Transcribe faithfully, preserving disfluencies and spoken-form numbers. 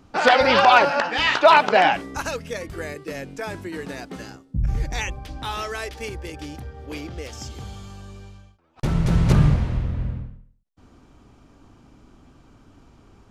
seventy-five. Stop that. Okay, Granddad, time for your nap now. And R I P Biggie, we miss you.